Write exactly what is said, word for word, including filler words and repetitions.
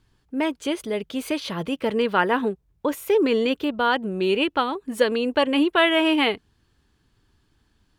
मैं जिस लड़की से शादी करने वाला हूँ उससे मिलने के बाद मेरे पाँव ज़मीन पर नहीं पड़ रहे हैं।